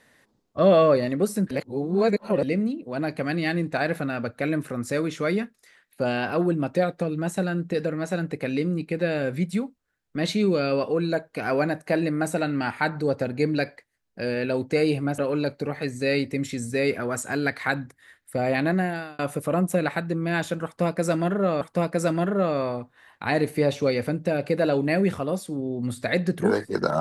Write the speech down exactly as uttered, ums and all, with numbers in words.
اه اه يعني بص انت هو ده كلمني، وانا كمان يعني انت عارف انا بتكلم فرنساوي شويه. فاول ما تعطل مثلا تقدر مثلا تكلمني كده فيديو، ماشي، و- واقول لك، او انا اتكلم مثلا مع حد واترجم لك. آه، لو تايه مثلا اقول لك تروح ازاي تمشي ازاي، او اسالك حد. فيعني انا في فرنسا لحد ما، عشان رحتها كذا مره رحتها كذا مره، عارف فيها شويه. فانت كده لو ناوي خلاص ومستعد كده تروح، كده